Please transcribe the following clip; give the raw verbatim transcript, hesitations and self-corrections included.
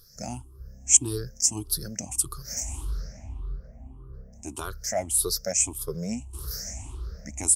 da schnell zurück zu ihrem Dorf zu kommen. The dark tribes so special for me because